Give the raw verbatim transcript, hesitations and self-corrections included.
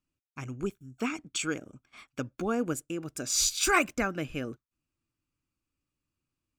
And with that drill, the boy was able to strike down the hill.